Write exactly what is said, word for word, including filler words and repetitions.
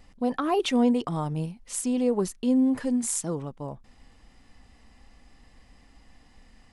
When I joined the army, Celia was inconsolable.